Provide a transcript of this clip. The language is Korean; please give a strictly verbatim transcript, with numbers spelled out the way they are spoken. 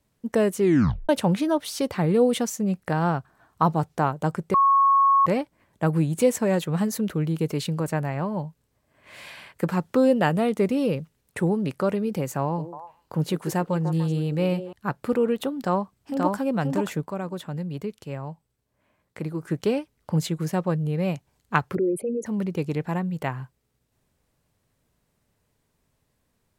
그러니까 지금 정신없이 달려오셨으니까 '아 맞다. 나 그때 네?' 라고 이제서야 좀 한숨 돌리게 되신 거잖아요. 그 바쁜 나날들이 좋은 밑거름이 돼서 공칠구사 번님의 앞으로를 좀 더 행복하게 만들어 줄 거라고 저는 믿을게요. 그리고 그게 공칠구사 번님의 앞으로의 생일 선물이 되기를 바랍니다.